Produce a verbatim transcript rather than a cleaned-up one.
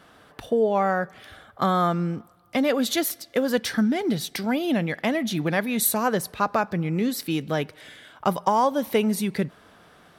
poor. Um, and it was just, it was a tremendous drain on your energy whenever you saw this pop up in your newsfeed, like of all the things you could